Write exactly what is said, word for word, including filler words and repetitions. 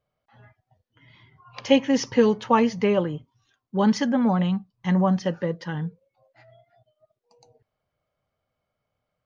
Take this pill twice daily, once in the morning and once at bedtime.